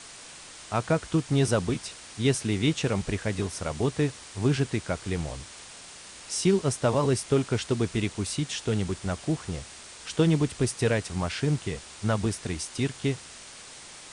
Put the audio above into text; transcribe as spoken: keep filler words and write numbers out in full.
А как тут не забыть, если вечером приходил с работы, выжатый как лимон. Сил оставалось только, чтобы перекусить что-нибудь на кухне, что-нибудь постирать в машинке, на быстрой стирке,